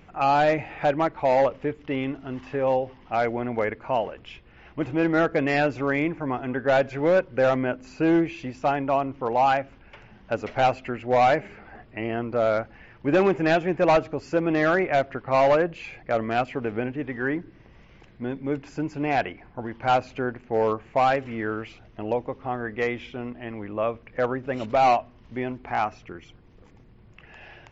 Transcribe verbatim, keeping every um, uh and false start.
I had my call at fifteen until I went away to college. Went to Mid-America Nazarene for my undergraduate. There I met Sue. She signed on for life as a pastor's wife. And uh, we then went to Nazarene Theological Seminary after college, got a Master of Divinity degree, moved to Cincinnati, where we pastored for five years in a local congregation, and we loved everything about being pastors.